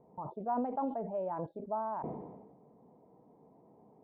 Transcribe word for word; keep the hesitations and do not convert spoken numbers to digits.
หมอคิดว่าไม่ต้องไปพยายามคิดว่า